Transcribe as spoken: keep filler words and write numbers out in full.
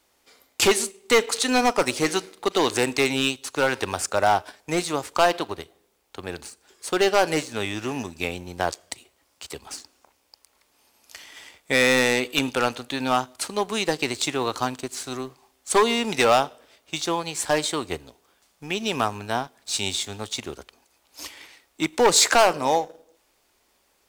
削って、口の中で削ることを前提に作られてますから、ネジは深いところで止めるんです。それがネジの緩む原因になってきてます。えー、インプラントというのは、その部位だけで治療が完結する。そういう意味では、非常に最小限のミニマムな侵襲の治療だと。一方、歯科の